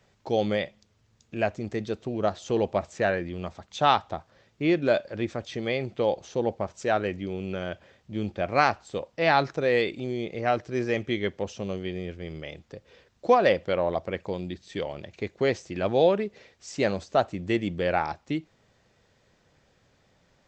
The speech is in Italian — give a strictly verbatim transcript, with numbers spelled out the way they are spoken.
come la tinteggiatura solo parziale di una facciata, il rifacimento solo parziale di un, di un terrazzo e, altre, e altri esempi che possono venirvi in mente. Qual è però la precondizione? Che questi lavori siano stati deliberati